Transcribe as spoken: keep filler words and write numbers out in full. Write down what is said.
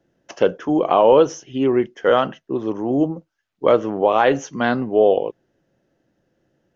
After two hours he returned to the room where the wise man was.